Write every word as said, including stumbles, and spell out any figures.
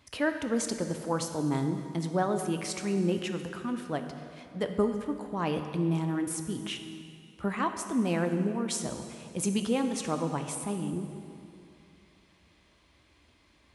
Characteristic of the forceful men, as well as the extreme nature of the conflict, that both were quiet in manner and speech. Perhaps the mayor the more so, as he began the struggle by saying,